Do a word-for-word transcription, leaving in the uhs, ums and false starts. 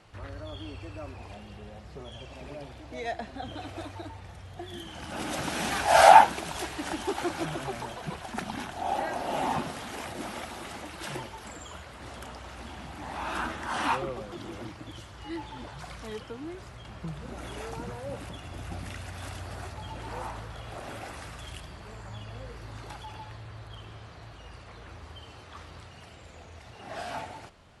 Iya. Itu nih.